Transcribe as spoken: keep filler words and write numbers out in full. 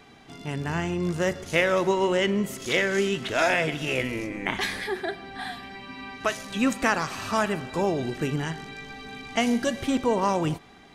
And I'm the terrible and scary guardian. But you've got a heart of gold, Lena. And good people always